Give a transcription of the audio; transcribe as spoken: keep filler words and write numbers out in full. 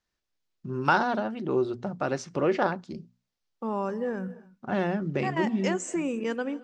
Maravilhoso, tá? Parece Projac. Olha. É, bem É, é bonito. assim, eu não me